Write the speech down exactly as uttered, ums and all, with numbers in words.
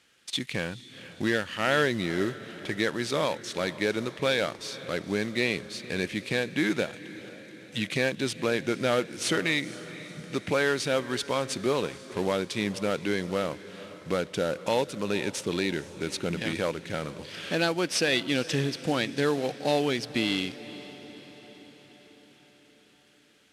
You can. We are hiring you to get results, like get in the playoffs, like win games. And if you can't do that, you can't just blame. The, now, certainly the players have responsibility for why the team's not doing well. But uh, ultimately, it's the leader that's going to yeah. be held accountable. And I would say, you know, to his point, there will always be